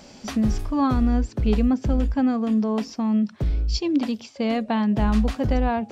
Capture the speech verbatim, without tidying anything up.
Gözünüz kulağınız Peri Masalı kanalında olsun. Şimdilik ise benden bu kadar arkadaşlar.